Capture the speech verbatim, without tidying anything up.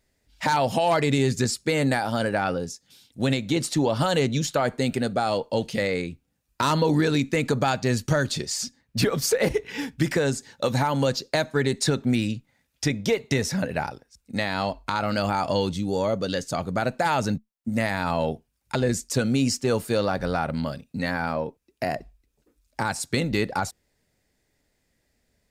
how hard it is to spend that one hundred dollars. When it gets to one hundred, you start thinking about, okay, I'm going to really think about this purchase. You know what I'm saying? Because of how much effort it took me to get this one hundred dollars. Now, I don't know how old you are, but let's talk about one thousand dollars. Now, to me, still feel like a lot of money. Now, at I spend it, I